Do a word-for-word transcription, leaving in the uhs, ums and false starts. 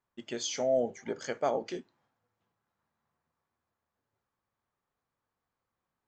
Les questions, tu les prépares, ok?